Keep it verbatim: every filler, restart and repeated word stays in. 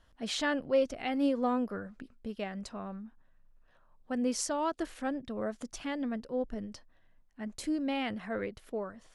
"I shan't wait any longer," be- began Tom, when they saw the front door of the tenement opened, and two men hurried forth.